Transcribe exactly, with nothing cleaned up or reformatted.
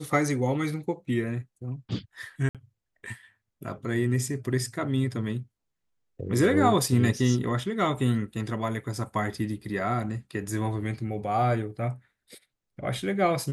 faz igual, mas não copia, né? Então, dá pra ir nesse, por esse caminho também. Mas é legal, Eu assim, né? Quem, conheço. eu acho legal quem, quem trabalha com essa parte de criar, né? Que é desenvolvimento mobile, tá? Eu acho legal, assim.